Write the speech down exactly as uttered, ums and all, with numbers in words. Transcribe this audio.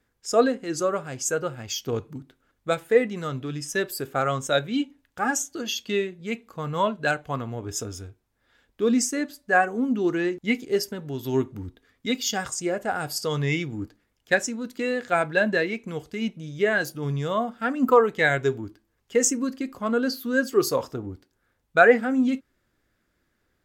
سال هزار و هشتصد و هشتاد بود و فردیناند دو لیسپس فرانسوی قصد داشت که یک کانال در پاناما بسازه. دو لیسپس در اون دوره یک اسم بزرگ بود، یک شخصیت افسانه‌ای بود، کسی بود که قبلا در یک نقطه دیگه از دنیا همین کار رو کرده بود، کسی بود که کانال سوئز رو ساخته بود. برای همین یک